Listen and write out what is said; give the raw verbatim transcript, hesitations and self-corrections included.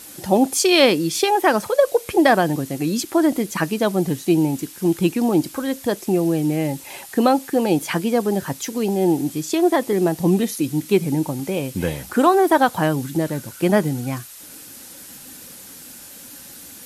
덩치에 이 시행사가 손에 꼽힌다라는 거잖아요. 그러니까 이십 퍼센트 자기 자본 될 수 있는 이제 그럼 대규모 이제 프로젝트 같은 경우에는 그만큼의 자기 자본을 갖추고 있는 이제 시행사들만 덤빌 수 있게 되는 건데 네. 그런 회사가 과연 우리나라에 몇 개나 되느냐?